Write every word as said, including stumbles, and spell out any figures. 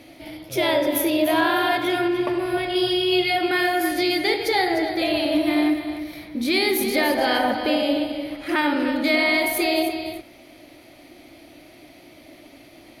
चल सिराज मुनीर मस्जिद चलते हैं, जिस जगह पे हम जैसे